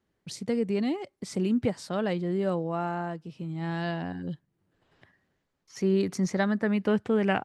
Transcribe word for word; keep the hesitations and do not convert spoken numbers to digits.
bolsita que tiene se limpia sola y yo digo, guau, qué genial. Sí, sinceramente a mí todo esto de la